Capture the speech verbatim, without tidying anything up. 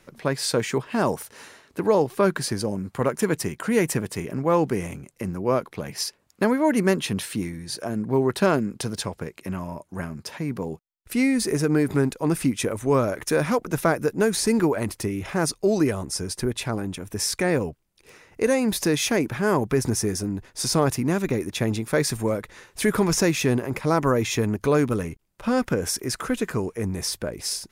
workplace social health. The role focuses on productivity, creativity and well-being in the workplace. Now, we've already mentioned Fuse, and we'll return to the topic in our round table. Fuse is a movement on the future of work to help with the fact that no single entity has all the answers to a challenge of this scale. It aims to shape how businesses and society navigate the changing face of work through conversation and collaboration globally. Purpose is critical in this space.